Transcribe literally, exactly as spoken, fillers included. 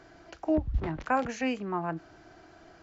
кухня как жизнь молодая